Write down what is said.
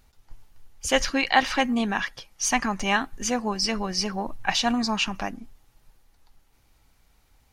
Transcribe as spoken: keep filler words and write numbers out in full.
sept rue Alfred Neymarck, cinquante et un, zéro zéro zéro à Châlons-en-Champagne